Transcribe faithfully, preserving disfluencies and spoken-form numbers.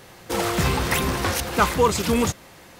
Ja, forse tu moet...